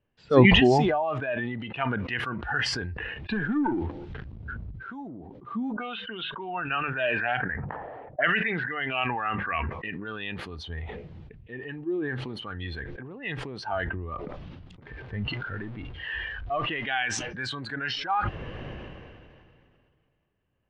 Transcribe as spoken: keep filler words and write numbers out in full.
So, so you cool. just see all of that and you become a different person. To who? Who? Who goes to a school where none of that is happening? Everything's going on where I'm from. It really influenced me. It, it really influenced my music. It really influenced how I grew up. Okay, thank you, Cardi B. Okay, guys, this one's gonna shock.